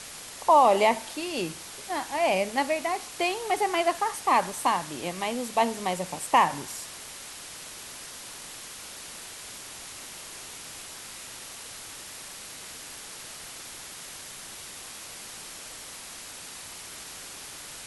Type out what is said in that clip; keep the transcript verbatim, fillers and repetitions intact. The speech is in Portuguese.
Olha, aqui, na- é, na verdade tem, mas é mais afastado, sabe? É mais os bairros mais afastados.